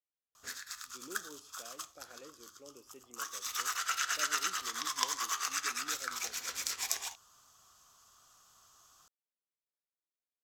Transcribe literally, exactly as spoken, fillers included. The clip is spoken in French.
De nombreuses failles, parallèles au plan de sédimentation, favorisent le mouvement des flux de minéralisation.